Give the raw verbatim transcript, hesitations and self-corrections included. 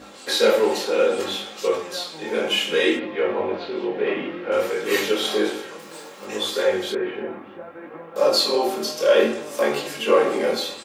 Several turns, but eventually your monitor will be perfectly adjusted and will stay in position. That's all for today. Thank you for joining us.